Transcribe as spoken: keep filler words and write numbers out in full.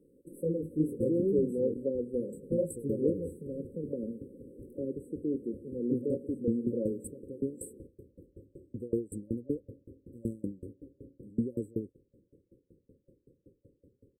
Some of these areas was National Bank participated in a Liberty Bank drive. There is none of it, and we as a